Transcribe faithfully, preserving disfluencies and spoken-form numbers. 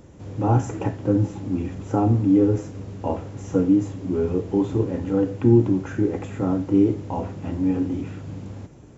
bus captains with some years of service will also enjoy two to three extra day of annual leave